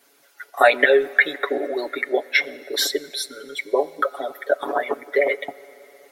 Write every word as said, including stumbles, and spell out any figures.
I know people will be watching The Simpsons long after I am dead.